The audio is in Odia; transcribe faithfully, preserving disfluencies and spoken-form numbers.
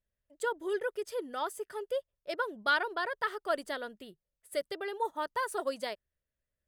ନିଜ ଭୁଲ୍‌ରୁ କିଛି ନ ଶିଖନ୍ତି ଏବଂ ବାରମ୍ବାର ତାହା କରିଚାଲନ୍ତି, ସେତେବେଳେ ମୁଁ ହତାଶ ହୋଇଯାଏ।